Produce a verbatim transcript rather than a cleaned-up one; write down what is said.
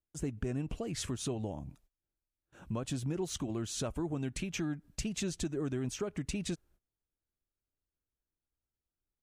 they've been in place for so long. Much as middle schoolers suffer when their teacher teaches to the, or their instructor teaches